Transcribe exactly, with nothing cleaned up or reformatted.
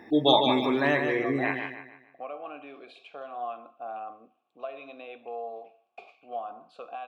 กูบอกมึงคนแรกเลยเนี่ย What I want to do is turn on um, lighting enable one, so add